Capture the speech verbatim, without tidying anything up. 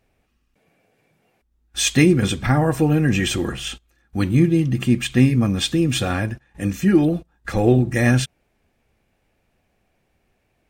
Steam is a powerful energy source. When you need to keep steam on the steam side and fuel, coal, gas,